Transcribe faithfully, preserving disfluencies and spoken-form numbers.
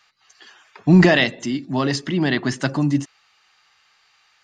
Ungaretti vuole esprimere questa condizione